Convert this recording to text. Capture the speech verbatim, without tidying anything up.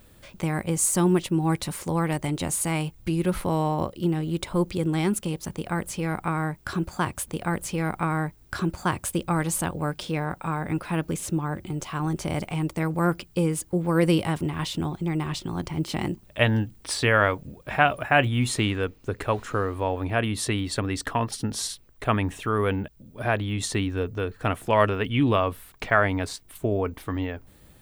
There is so much more to Florida than just, say, beautiful, you know, utopian landscapes. That the arts here are complex. The arts here are complex. The artists at work here are incredibly smart and talented, and their work is worthy of national, international attention. And Sarah, how how do you see the, the culture evolving? How do you see some of these constants coming through, and how do you see the, the kind of Florida that you love carrying us forward from here?